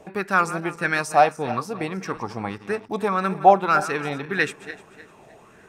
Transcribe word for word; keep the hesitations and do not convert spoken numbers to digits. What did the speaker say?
R P tarzında bir temaya sahip olması benim çok hoşuma gitti. Bu temanın Borderlands evreniyle birleşmiş